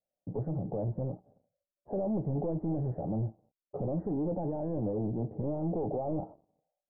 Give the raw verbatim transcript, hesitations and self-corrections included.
不是很关心了。他到目前关心的是什么呢？可能是一个大家认为已经平安过关了，